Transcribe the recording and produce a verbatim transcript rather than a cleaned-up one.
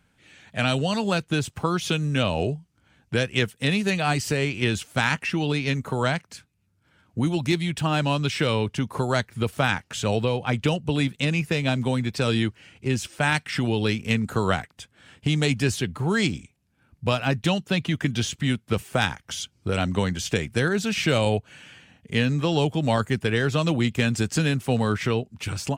And I want to let this person know that if anything I say is factually incorrect, we will give you time on the show to correct the facts, although I don't believe anything I'm going to tell you is factually incorrect. He may disagree, but I don't think you can dispute the facts that I'm going to state. There is a show in the local market that airs on the weekends. It's an infomercial, just